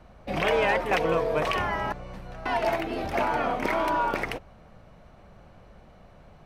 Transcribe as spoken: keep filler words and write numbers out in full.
મળીએ આટલા બ્લોગ બસ.